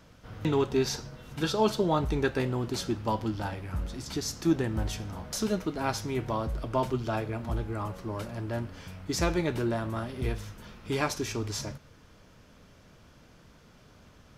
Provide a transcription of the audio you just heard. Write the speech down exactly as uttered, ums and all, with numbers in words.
Notice, there's also one thing that I noticed with bubble diagrams. It's just two-dimensional. A student would ask me about a bubble diagram on the ground floor, and then he's having a dilemma if he has to show the second.